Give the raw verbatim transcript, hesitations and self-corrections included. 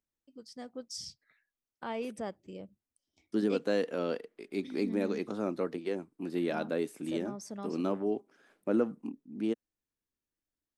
कुछ ना कुछ आ ही जाती है। तुझे एक। बताए अ, एक एक मैं हम्म। एक और सुनाता हूँ, ठीक है? मुझे हाँ, याद आई इसलिए। सुनाओ सुनाओ तो ना सुनाओ। वो मतलब ये